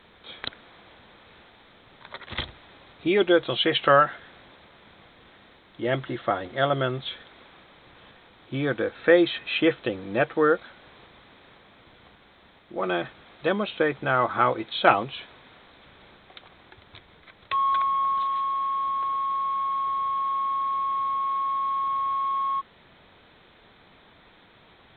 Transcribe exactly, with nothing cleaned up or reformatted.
Here the transistor, the amplifying elements, here the phase shifting network. I want to demonstrate now how it sounds.